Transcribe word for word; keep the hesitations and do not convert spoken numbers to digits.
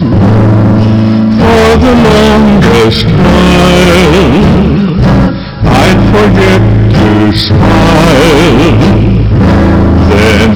For the longest while I'd forget to smile, then